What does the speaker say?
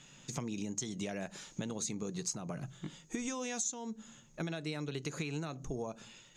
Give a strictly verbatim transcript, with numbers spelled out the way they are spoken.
familjen tidigare men nå sin budget snabbare. Mm. Hur gör jag som, jag menar det är ändå lite skillnad på